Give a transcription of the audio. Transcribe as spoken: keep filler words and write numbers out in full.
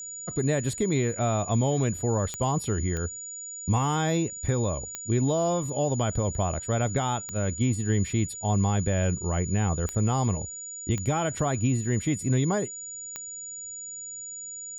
But Ned, just give me a, a moment for our sponsor here, MyPillow. We love all the MyPillow products, right? I've got the Geezy Dream sheets on my bed right now. They're phenomenal. You got to try Geezy Dream sheets. You know, you might